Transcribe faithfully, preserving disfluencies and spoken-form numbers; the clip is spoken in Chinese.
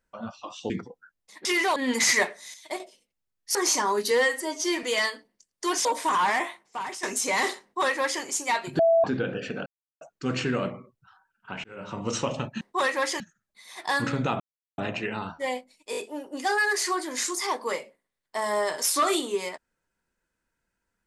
好像好好一口。这种嗯是，哎，这么想，我觉得在这边多吃反而反而省钱，或者说性性价比高。对对对，是的，多吃肉还是很不错的，或者说是补充蛋白质啊。对，诶，你你刚刚说就是蔬菜贵，呃，所以